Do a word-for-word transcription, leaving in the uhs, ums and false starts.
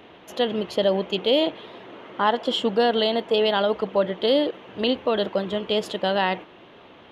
custard மிக்சரை ஊற்றிட்டு அரைச்ச சுகர்லேன்னு தேவையான அளவுக்கு போட்டுட்டு மில்க் பவுடர் கொஞ்சம் டேஸ்ட்டுக்காக ஆட்